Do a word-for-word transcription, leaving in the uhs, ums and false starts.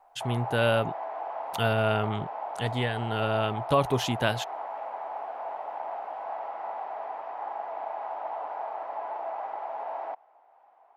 mint uh, um, egy ilyen uh, tartósítás.